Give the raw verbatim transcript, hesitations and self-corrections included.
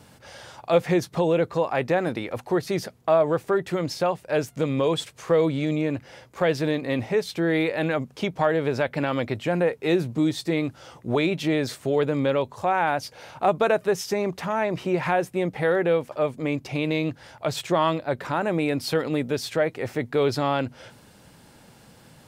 of his political identity. Of course, he's uh, referred to himself as the most pro-union president in history, and a key part of his economic agenda is boosting wages for the middle class. Uh, but at the same time, he has the imperative of maintaining a strong economy, and certainly the strike, if it goes on